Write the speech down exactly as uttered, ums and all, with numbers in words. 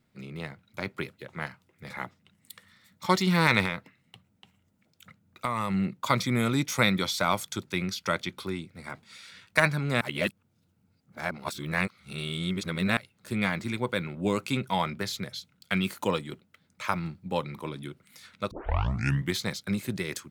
นี้เนี่ยได้เปรียบเยอะมากนะครับข้อที่ห้านะฮะ um, continually train yourself to think strategically นะครับการทำงานแบบหมอสุนัขนี่ไม่ใช่ไม่ได้คืองานที่เรียกว่าเป็น working on business อันนี้คือกลยุทธ์ทำบนกลยุทธ์แล้ว business อันนี้คือ day to